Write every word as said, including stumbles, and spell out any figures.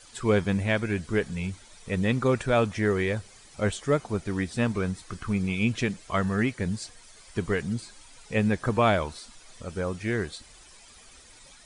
to have inhabited Brittany, and then go to Algeria, are struck with the resemblance between the ancient Armoricans, the Britons, and the Kabyles of Algiers.